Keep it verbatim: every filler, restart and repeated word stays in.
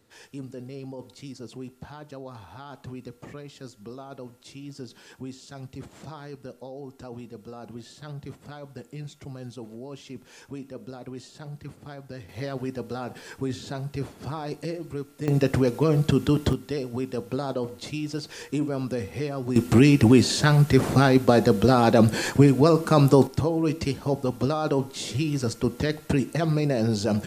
In the name of Jesus, we purge our heart with the precious blood of Jesus. We sanctify the altar with the blood. We sanctify the instruments of worship with the blood. We sanctify the hair with the blood. We sanctify everything that we're going to do today with the blood of Jesus. Even the hair we breathe, we sanctify by the blood. Um, we welcome the authority of the blood of Jesus to take preeminence um,